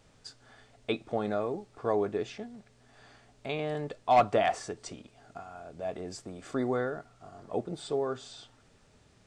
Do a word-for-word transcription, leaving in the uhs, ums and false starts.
eight point oh Pro Edition, and Audacity. Uh, that is the freeware, um, open source